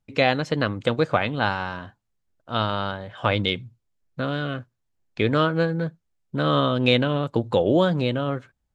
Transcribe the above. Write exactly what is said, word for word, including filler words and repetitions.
ca nó sẽ nằm trong cái khoảng là ờ, hoài niệm. Nó kiểu nó nó nó nó nghe nó cũ cũ á, nghe nó